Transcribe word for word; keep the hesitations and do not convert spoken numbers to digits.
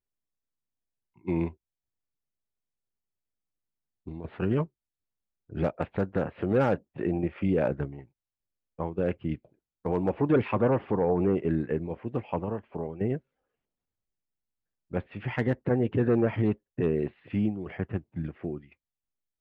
مم. المصرية. لا أصدق، سمعت إن في أقدم يعني. أو ده أكيد. هو المفروض الحضارة الفرعونية، ال- المفروض الحضارة الفرعونية. بس في حاجات تانية كده ناحية آه، الصين والحتت اللي فوق دي.